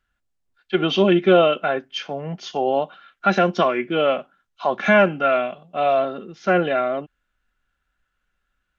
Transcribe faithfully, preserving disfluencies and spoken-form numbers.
就比如说一个哎穷矬，他想找一个好看的、呃善良